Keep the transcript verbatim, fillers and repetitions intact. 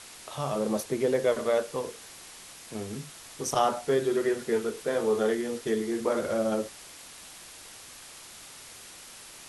हाँ, अगर मस्ती के लिए कर रहा है तो हम्म, तो साथ पे जो जो गेम्स खेल सकते हैं वो सारे गेम्स खेल के एक बार